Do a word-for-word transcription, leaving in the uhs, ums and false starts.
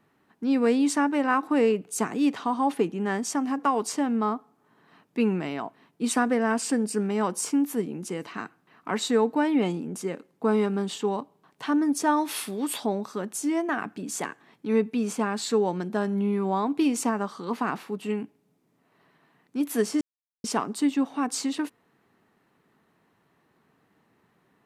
你以为伊莎贝拉会假意讨好斐迪南向他道歉吗？并没有，伊莎贝拉甚至没有亲自迎接他，而是由官员迎接。官员们说，他们将服从和接纳陛下，因为陛下是我们的女王陛下的合法夫君。你仔细想，这句话其实